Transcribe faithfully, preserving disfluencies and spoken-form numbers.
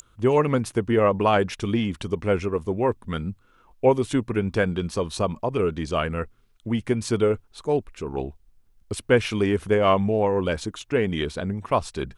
the ornaments that we are obliged to leave to the pleasure of the workman, or the superintendence of some other designer, we consider sculptural, especially if they are more or less extraneous and encrusted,